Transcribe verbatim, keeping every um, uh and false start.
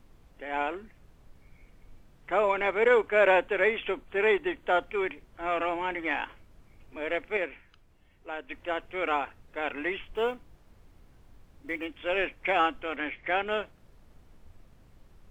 Tal. Ca un evreu care a trăit sub trei dictaturi în România. Mă refer la dictatura carlistă, bineînțeles cea antonescană,